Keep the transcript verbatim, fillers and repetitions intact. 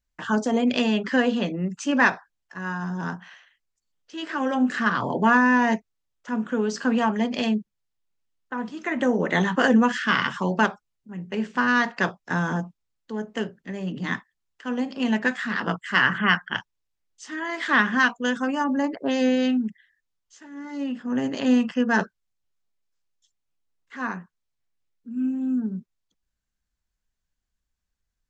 เขาจะเล่นเองเคยเห็นที่แบบอ่าที่เขาลงข่าวอะว่าทอมครูซเขายอมเล่นเองตอนที่กระโดดอะแล้วเผอิญว่าขาเขาแบบเหมือนไปฟาดกับเอ่อตัวตึกอะไรอย่างเงี้ยเขาเล่นเองแล้วก็ขาแบบขาหักอะใช่ขาหักเลยเขายอมเล่นเองใช่เขาเล่นเองคือแบบค่ะอืม